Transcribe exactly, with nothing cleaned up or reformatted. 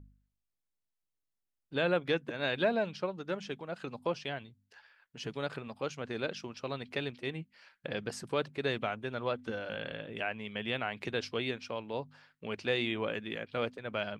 لا لا بجد، انا لا لا ان شاء الله ده مش هيكون اخر نقاش يعني. مش هيكون اخر نقاش، ما تقلقش، وان شاء الله نتكلم تاني. آه، بس في وقت كده يبقى عندنا الوقت آه، يعني مليان عن كده شويه ان شاء الله. وتلاقي وقت، هتلاقي وقتنا بقى